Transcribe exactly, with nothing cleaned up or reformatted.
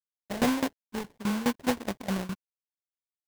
wird vermutlich auf einem